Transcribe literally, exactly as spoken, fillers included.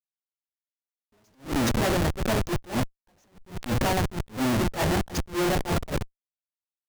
Durant aquest article accentuem que la cultura americana es podia de part tres.